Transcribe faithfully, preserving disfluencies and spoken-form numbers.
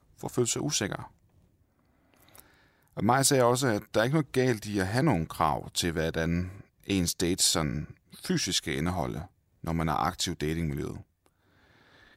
for at føle sig usikre. Og Maj sagde også, at der er ikke noget galt i at have nogle krav til, hvordan ens dates sådan fysisk skal indeholde, når man er aktiv datingmiljøet.